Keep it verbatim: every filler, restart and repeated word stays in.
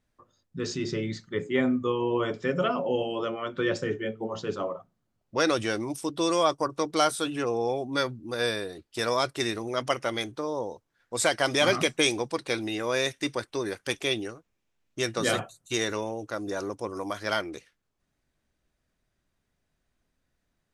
de si seguís creciendo, etcétera, o de momento ya estáis bien como estáis ahora? Bueno, yo en un futuro a corto plazo, yo me, me quiero adquirir un apartamento, o sea, cambiar el Ajá, que tengo, porque el mío es tipo estudio, es pequeño, y entonces ya. quiero cambiarlo por uno más grande.